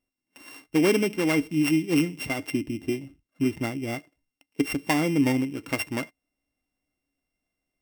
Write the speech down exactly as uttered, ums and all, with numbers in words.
The way to make your life easy isn't ChatGPT, at least not yet. It's to find the moment your customer